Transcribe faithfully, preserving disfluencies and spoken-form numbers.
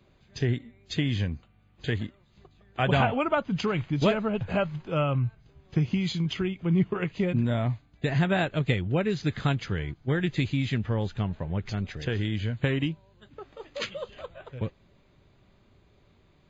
Tahitian. Tahitian. I don't. Well, what about the drink? Did what? you ever have um, Tahitian treat when you were a kid? No. How about, okay, what is the country? Where did Tahitian pearls come from? What country? Tahitian. Haiti. What?